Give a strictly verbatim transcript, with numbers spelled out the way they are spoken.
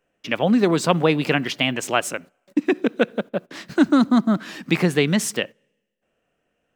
If only there was some way we could understand this lesson. Because they missed it.